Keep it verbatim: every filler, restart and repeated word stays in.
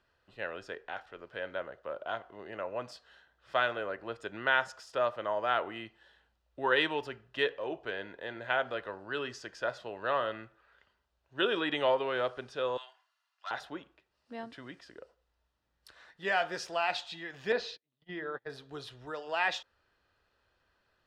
you can't really say after the pandemic, but after, you know, once finally like lifted mask stuff and all that, we were able to get open and had like a really successful run, really leading all the way up until last week, yeah. two weeks ago. Yeah, this last year, this year has was real last